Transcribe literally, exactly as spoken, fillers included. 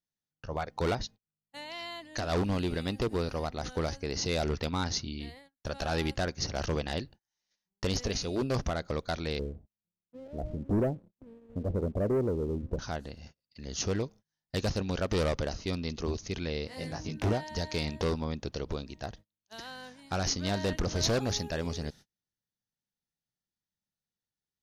robar colas. Cada uno libremente puede robar las colas que desee a los demás y tratará de evitar que se las roben a él. Tenéis tres segundos para colocarle la cintura. En caso contrario, lo debéis dejar en el suelo. Hay que hacer muy rápido la operación de introducirle en la cintura, ya que en todo momento te lo pueden quitar. A la señal del profesor nos sentaremos en el...